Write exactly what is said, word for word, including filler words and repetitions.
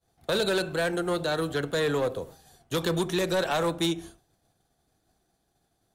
અલગ અલગ બ્રાન્ડનો દારૂ ઝડપાયેલો હતો. જો કે બુટલેગર આરોપી